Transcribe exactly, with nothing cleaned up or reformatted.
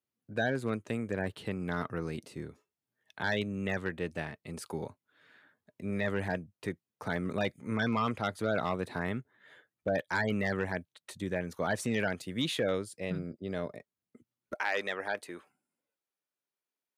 That is one thing that I cannot relate to. I never did that in school. Never had to climb like, my mom talks about it all the time, but I never had to do that in school. I've seen it on TV shows Hmm. and, you know, eh I never had to.